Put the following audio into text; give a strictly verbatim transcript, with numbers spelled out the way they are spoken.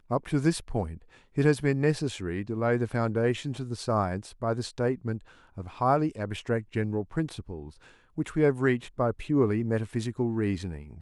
Up to this point, it has been necessary to lay the foundations of the science by the statement of highly abstract general principles, which we have reached by purely metaphysical reasoning.